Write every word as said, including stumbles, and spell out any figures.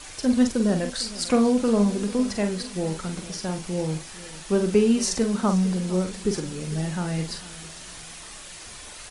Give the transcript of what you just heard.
and Mister Lennox strolled along the little terraced walk under the south wall, where the bees still hummed and worked busily in their hives.